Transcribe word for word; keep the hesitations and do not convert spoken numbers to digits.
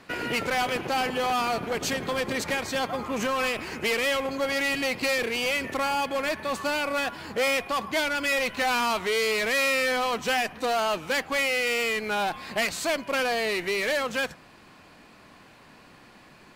i tre a ventaglio a duecento metri scarsi alla conclusione, Vireo Lungo Virilli che rientra, Bonetto Star e Top Gun America. Vireo Jet, The Queen, è sempre lei, Vireo Jet.